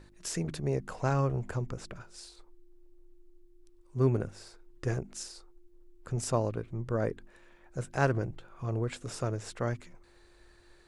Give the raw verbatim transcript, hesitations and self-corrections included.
It seemed to me a cloud encompassed us. Luminous, dense, consolidated and bright, as adamant on which the sun is striking.